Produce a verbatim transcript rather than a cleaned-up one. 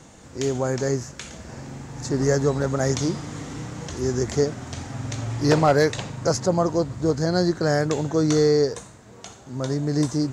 ये white eyes चिड़िया जो हमने बनाई थी, ये देखे, ये हमारे कस्टमर को जो थे ना जी, क्लाइंट, उनको ये मरी मिली थी।